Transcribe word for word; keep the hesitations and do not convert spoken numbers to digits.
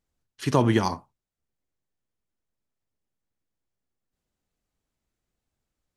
في طبيعة.